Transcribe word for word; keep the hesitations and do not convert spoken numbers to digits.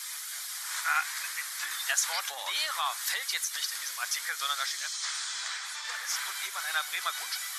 Das Wort Sport. Lehrer fällt jetzt nicht in diesem Artikel, sondern da steht einfach, ist und eben an einer Bremer Grundschule.